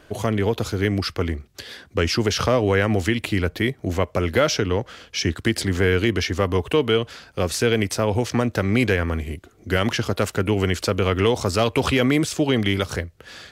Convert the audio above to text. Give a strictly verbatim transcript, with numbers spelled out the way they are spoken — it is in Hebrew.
מוכן לראות אחרים מושפלים. ביישוב אשחר הוא היה מוביל קהילתי, ובפלגה שלו, שהקפיץ לבארי בשבעה באוקטובר, רב סרן יצהר הופמן תמיד היה מנהיג. גם כשחטף כדור ונפצע ברגלו, חזר תוך ימים ספורים להילחם.